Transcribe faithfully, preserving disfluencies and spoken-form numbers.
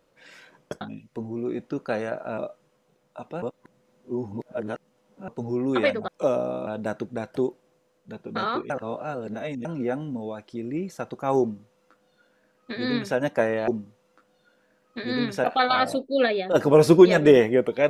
Penghulu itu kayak uh, apa? Uh, ada penghulu apa ya, uh, datuk-datuk, datuk-datuk oh. atau alena yang yang mewakili satu kaum. Mm-hmm. Jadi misalnya kayak, mm-hmm. jadi misalnya kepala uh, suku lah ya. Uh, kepala sukunya ya, deh, gitu kan.